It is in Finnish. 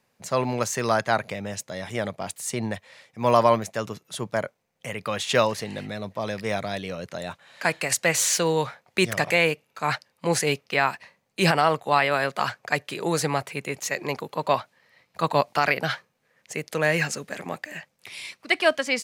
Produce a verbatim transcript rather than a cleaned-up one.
Se on ollut mulle sillä lailla tärkeä mesta ja hieno päästä sinne. Ja me ollaan valmisteltu super erikoisshow sinne. Meillä on paljon vierailijoita. Ja kaikkea spessua, pitkä Joo. keikka, musiikkia, ihan alkuajoilta, kaikki uusimmat hitit, se niin kuin koko, koko tarina. Siitä tulee ihan supermakea. Kun tekin olette siis